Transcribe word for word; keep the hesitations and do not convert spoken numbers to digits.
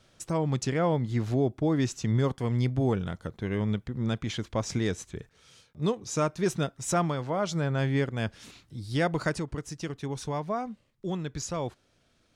стало материалом его повести «Мертвым не больно», которую он напишет впоследствии. Ну, соответственно, самое важное, наверное, я бы хотел процитировать его слова. Он написал